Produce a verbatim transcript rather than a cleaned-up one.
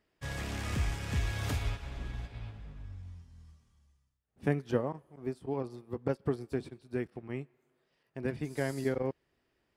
Thanks, Joe. This was the best presentation today for me. And I think I'm your